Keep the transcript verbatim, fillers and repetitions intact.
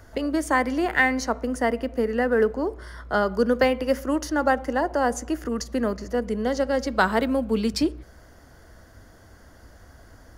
Shopping भी सारिली and shopping सारिके फेरला बेलू गुनु टिके फ्रूट्स नबार थिला तो आसिकी फ्रूट्स भी नौली तो दिन जगह आज बाहर मु बुली।